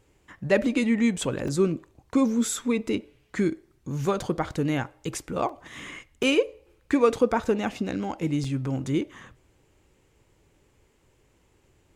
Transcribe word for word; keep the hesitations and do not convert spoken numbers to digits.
d'appliquer du lube sur la zone que vous souhaitez que votre partenaire explore et que votre partenaire finalement ait les yeux bandés